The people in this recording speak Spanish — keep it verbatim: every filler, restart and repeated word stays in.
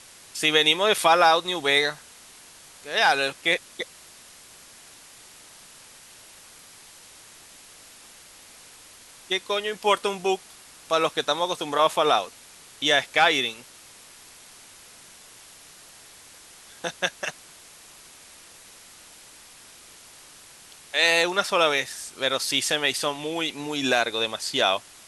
Si venimos de Fallout New Vegas, que, ya, que- que- ¿qué coño importa un bug para los que estamos acostumbrados a Fallout? Y a Skyrim. Eh, una sola vez, pero sí se me hizo muy, muy largo, demasiado.